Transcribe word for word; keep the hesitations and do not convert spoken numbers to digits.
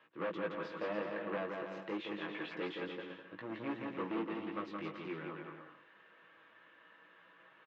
The regiment was fed and harassed at station after station until the youth had believed that he must be a hero.